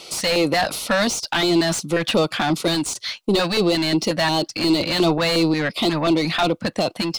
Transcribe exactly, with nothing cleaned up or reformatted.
say that first I N S virtual conference, you know, we went into that in a, in a way we were kind of wondering how to put that thing